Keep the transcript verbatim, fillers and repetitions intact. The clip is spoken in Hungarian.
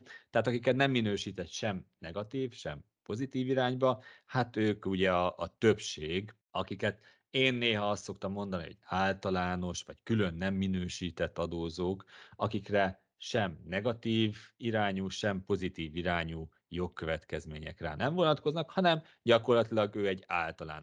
tehát akiket nem minősített sem negatív, sem pozitív irányba, hát ők ugye a, a többség, akiket én néha azt szoktam mondani, hogy általános vagy külön nem minősített adózók, akikre sem negatív irányú, sem pozitív irányú jogkövetkezmények rá nem vonatkoznak, hanem gyakorlatilag ő egy általános